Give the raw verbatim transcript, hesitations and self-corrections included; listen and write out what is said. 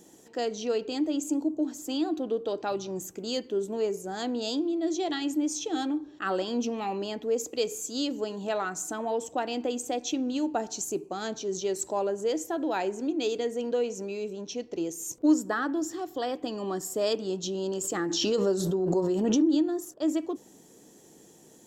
de oitenta e cinco por cento do total de inscritos no exame em Minas Gerais neste ano, além de um aumento expressivo em relação aos quarenta e sete mil participantes de escolas estaduais mineiras em dois mil e vinte e três. Os dados refletem uma série de iniciativas do governo de Minas executadas